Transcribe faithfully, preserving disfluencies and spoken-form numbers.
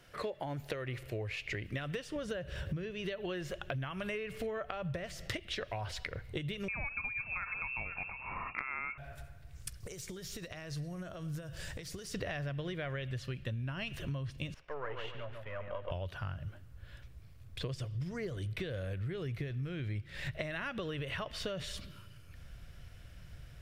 on thirty-fourth Street. Now, this was a movie that was nominated for a Best Picture Oscar. It didn't... It's listed as one of the... It's listed as, I believe I read this week, the ninth most inspirational film of all time. So it's a really good, really good movie. And I believe it helps us